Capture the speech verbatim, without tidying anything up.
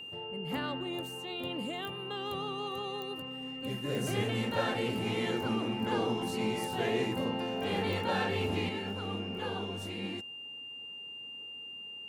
and how we've seen him move. If there's anybody here who knows he's faithful, anybody here